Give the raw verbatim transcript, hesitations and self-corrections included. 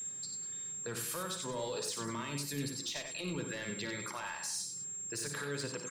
Their first role is to remind students to check in with them during class. This occurs at the